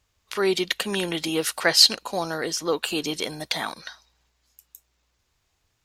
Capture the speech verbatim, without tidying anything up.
The unincorporated community of Crescent Corner is located in the town.